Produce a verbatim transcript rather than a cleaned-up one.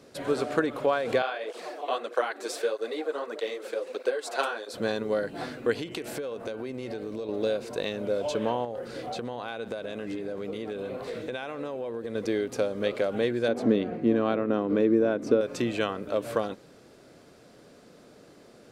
He was a pretty quiet guy on the practice field and even on the game field, but there's times, man, where where he could feel it, that we needed a little lift, and uh, Jamal Jamal added that energy that we needed, and, and I don't know what we're gonna do to make up. Maybe that's me, you know, I don't know. Maybe that's uh, Tijon up front.